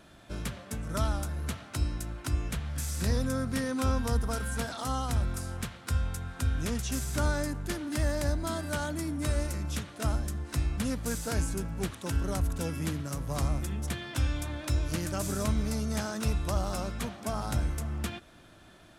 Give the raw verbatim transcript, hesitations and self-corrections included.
Рай, нелюбимого дворце ад. Не читай ты мне морали, не читай. Не пытай судьбу, кто прав, кто виноват. И добром меня не покупай.